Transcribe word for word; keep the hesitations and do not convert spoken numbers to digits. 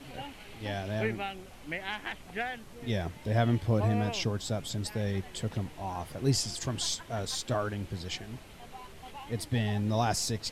Yeah, they haven't, may ahas dyan. Yeah, they haven't put him at shortstop since they took him off. At least it's from a uh, starting position. It's been the last six